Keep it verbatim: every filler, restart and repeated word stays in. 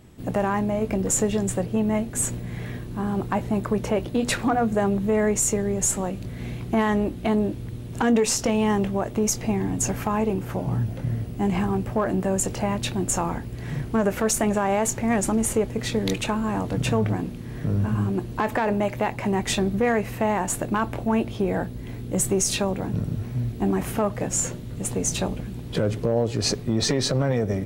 that I make and decisions that he makes. Um, I think we take each one of them very seriously and, and understand what these parents are fighting for and how important those attachments are. One of the first things I ask parents, let me see a picture of your child or children. Mm-hmm. um, I've got to make that connection very fast, that my point here is these children, mm-hmm. and my focus is these children. Judge Bowles, you see, you see so many of the